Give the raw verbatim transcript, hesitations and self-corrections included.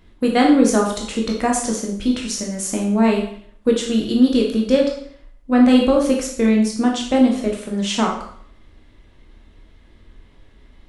We then resolved to treat Augustus and Petrus in the same way, which we immediately did, when they both experienced much benefit from the shock.